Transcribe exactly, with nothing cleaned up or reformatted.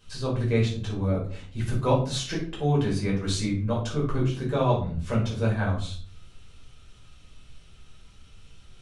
his obligation to work, he forgot the strict orders he had received not to approach the garden front of the house.